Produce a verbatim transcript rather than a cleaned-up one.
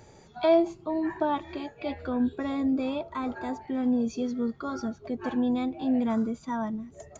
Es un parque que comprende altas planicies boscosas que terminan en grandes sabanas.